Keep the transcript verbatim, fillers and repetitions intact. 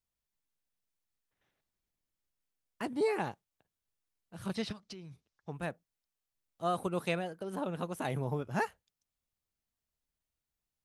อันเนี้ยเขาจะช็อกจริงผมแบบเออคุณโอเคไหมก็ทำเขาก็ใส่หัวผมแบบฮะ